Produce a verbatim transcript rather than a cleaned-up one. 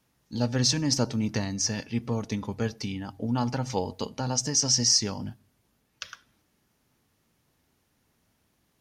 La versione statunitense riporta in copertina un'altra foto dalla stessa sessione.